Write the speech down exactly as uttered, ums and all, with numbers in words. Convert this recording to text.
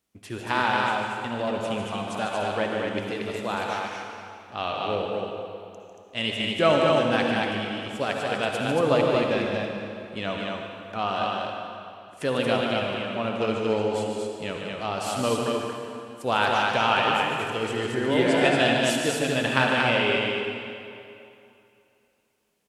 to have in a lot of team comps that already within the Flash uh, role. And if you don't, then that can be flex, but that's more likely than, you know, uh, filling up, you know, one of those roles, you know, uh, smoke, flash, dive, if those are your three roles, and then, and then having a